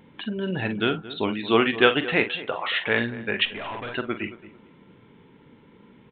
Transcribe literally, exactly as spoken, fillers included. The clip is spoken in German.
Die Hände sollen die Solidarität darstellen, welche die Arbeiter bewegen.